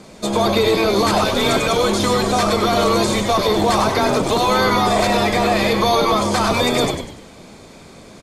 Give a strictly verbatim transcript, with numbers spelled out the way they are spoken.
Spark it in the light. I think I know what you were talking about unless you talking wild. I got the blower in my hand, I got an eight ball in my sock. I make a